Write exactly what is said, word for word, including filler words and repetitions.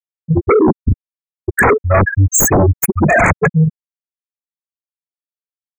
Could not seem to happen.